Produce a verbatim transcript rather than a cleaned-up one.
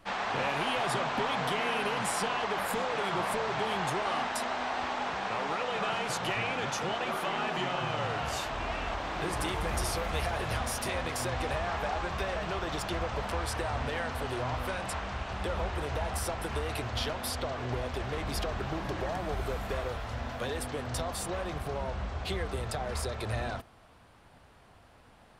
And he has a big gain inside the forty before being dropped. A really nice gain of twenty-five yards. This defense has certainly had an outstanding second half, haven't they? I know they just gave up a first down there, and for the offense, they're hoping that that's something that they can jumpstart with and maybe start to move the ball a little bit better. But it's been tough sledding for them here the entire second half.